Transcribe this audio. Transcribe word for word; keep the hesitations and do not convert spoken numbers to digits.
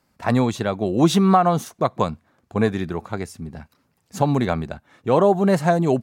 다녀오시라고 오십만 원 숙박권 보내드리도록 하겠습니다. 선물이 갑니다. 여러분의 사연이